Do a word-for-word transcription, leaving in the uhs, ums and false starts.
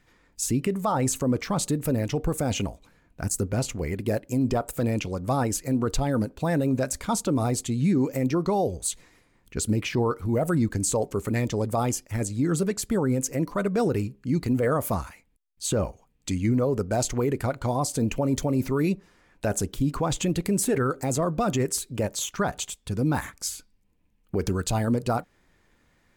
Seek advice from a trusted financial professional. That's the best way to get in-depth financial advice and retirement planning that's customized to you and your goals. Just make sure whoever you consult for financial advice has years of experience and credibility you can verify. So, do you know the best way to cut costs in twenty twenty-three? That's a key question to consider as our budgets get stretched to the max. With the retirement dot